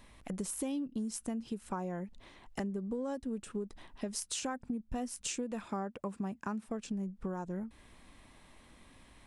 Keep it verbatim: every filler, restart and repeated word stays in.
At the same instant he fired, and the bullet which would have struck me passed through the heart of my unfortunate brother.